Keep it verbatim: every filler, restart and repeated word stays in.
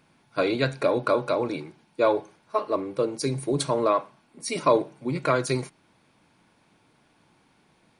喺一九九九年由克林頓政府創立之後，每一屆政府